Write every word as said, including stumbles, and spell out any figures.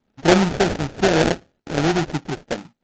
Prentsa sozialak helburu zituzten.